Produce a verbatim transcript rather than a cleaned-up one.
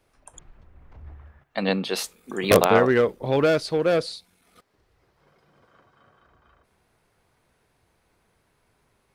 And then just reel oh, out. There we go. Hold S, hold S.